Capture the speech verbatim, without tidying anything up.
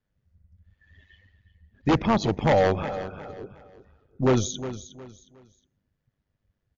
The Apostle Paul was